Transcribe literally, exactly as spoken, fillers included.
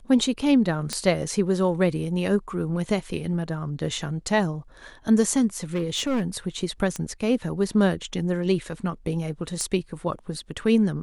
When she came downstairs he was already in the oak room with Effie and Madame de Chantelle, and the sense of reassurance which his presence gave her was merged in the relief of not being able to speak of what was between them.